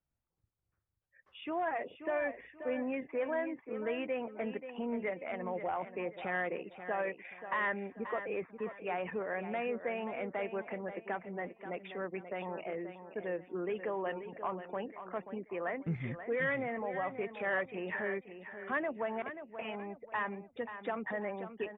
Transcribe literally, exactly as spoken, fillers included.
Sure. So we're New Zealand's leading independent animal welfare charity. So um, you've got the S P C A who are amazing, and they work in with the government to make sure everything is sort of legal and on point across New Zealand. Mm-hmm. We're an animal welfare charity who kind of wing it and um, just jump in and get